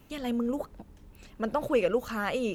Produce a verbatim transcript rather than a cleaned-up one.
อย่าอะไรมึงลูกมันต้องคุยกับลูกค้าอีก